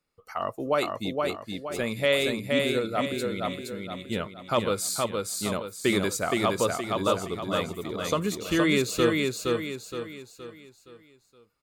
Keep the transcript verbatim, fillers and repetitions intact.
powerful white powerful people, white people saying, "Hey, saying, hey, hey opportunity, opportunity, you know, help us, help us, you know, figure this out, help us, level the level the playing field." So I'm just curious, curious, curious.